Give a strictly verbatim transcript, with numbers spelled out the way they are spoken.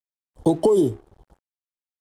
Okoye